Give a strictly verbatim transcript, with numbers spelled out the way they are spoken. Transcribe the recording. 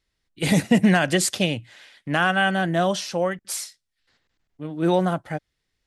No, just kidding. No, no, no, no shorts. We, we will not prep.